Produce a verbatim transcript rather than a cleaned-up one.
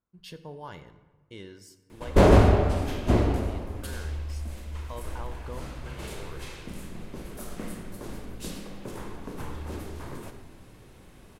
Chipewyan is like the prairies of Algonquian origin.